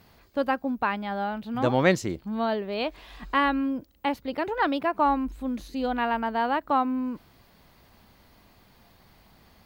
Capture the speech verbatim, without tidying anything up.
Tot acompanya, doncs, no? De moment sí. Molt bé. Um, Explica'ns una mica com funciona la nedada, com...